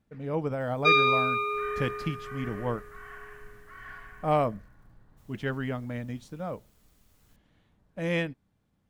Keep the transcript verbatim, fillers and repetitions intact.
me over there, I later learned to teach me to work, um, which every young man needs to know. And